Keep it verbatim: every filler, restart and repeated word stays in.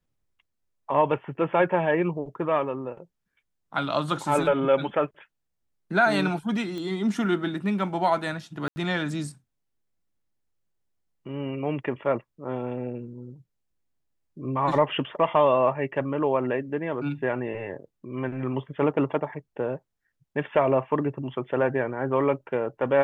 اه بس ده ساعتها هينهوا كده على ال... على قصدك على سلسله مسلسل؟ المسلسل. لا يعني مم. المفروض ي- يمشوا بالاثنين جنب بعض يعني عشان تبقى الدنيا لذيذه. مم، ممكن فعلا. آه، ما اعرفش بصراحة هيكملوا ولا ايه الدنيا، بس مم. يعني من المسلسلات اللي فتحت نفسي على فرجة المسلسلات. يعني عايز اقول لك،